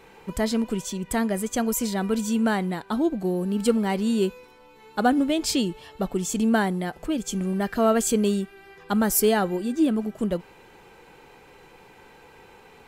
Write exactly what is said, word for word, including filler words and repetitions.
mutaje mukurikiye ibitangaza cyangwa se ijambo ry'Imana, ahubwo nibyo mwariye. Abantu benshi bakurikira Imana kubera ikintu runaka baba bakeneye. Amaso yabo yagiyemo gukunda